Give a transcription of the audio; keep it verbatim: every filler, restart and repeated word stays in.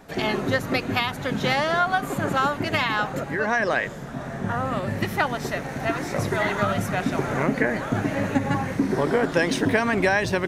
And just make Pastor jealous as all get out. Your highlight? Oh, the fellowship. That was just really, really special. Okay. Well, good. Thanks for coming, guys. Have a